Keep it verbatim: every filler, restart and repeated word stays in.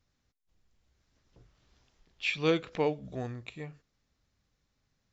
человек паук гонки